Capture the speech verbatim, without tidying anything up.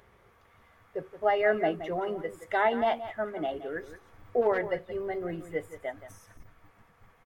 The player may join the Skynet Terminators or the Human Resistance.